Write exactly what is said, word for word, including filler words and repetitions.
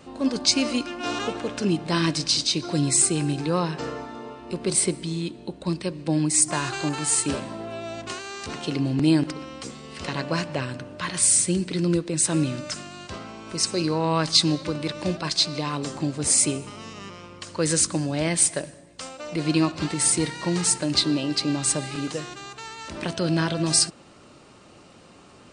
Quando tive oportunidade de te conhecer melhor, eu percebi o quanto é bom estar com você. Aquele momento ficará guardado para sempre no meu pensamento, pois foi ótimo poder compartilhá-lo com você. Coisas como esta deveriam acontecer constantemente em nossa vida, para tornar o nosso